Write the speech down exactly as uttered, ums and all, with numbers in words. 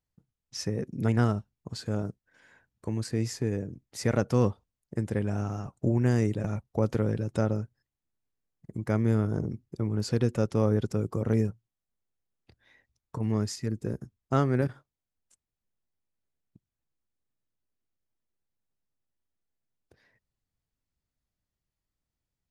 Se, no hay nada. O sea, ¿cómo se dice? Cierra todo entre la una y las cuatro de la tarde. En cambio, en, en Buenos Aires está todo abierto de corrido. ¿Cómo decirte? Ah, mira,